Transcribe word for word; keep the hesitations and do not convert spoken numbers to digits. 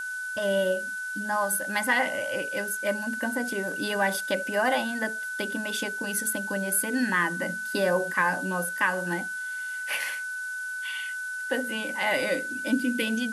É, nossa, mas é, é, é- é muito cansativo. E eu acho que é pior ainda tu ter que mexer com isso sem conhecer nada, que é o ca- nosso caso, né? Tipo assim, é, é, a gente entende